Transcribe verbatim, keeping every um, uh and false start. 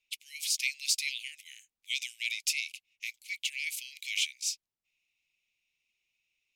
Waterproof stainless steel hardware, weather-ready teak, and quick-dry foam cushions.